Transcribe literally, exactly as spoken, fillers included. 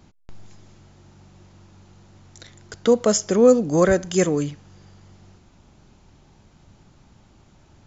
кто построил город герой